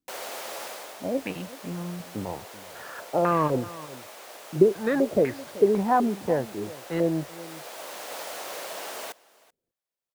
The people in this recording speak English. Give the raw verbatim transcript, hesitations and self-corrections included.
Maybe. Mm. No. Um, but in any case, so we have these characters, and